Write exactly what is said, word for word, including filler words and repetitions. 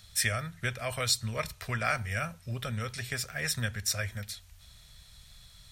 Der wird auch als Nordpolarmeer oder Nördliches Eismeer bezeichnet.